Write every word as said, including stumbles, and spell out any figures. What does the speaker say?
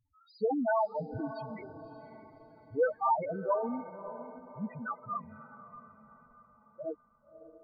So now listen to me. Where I am going, you cannot come.